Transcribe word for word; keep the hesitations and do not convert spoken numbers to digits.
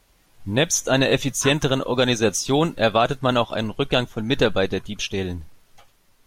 Nebst einer effizienteren Organisation erwartet man auch einen Rückgang von Mitarbeiterdiebstählen.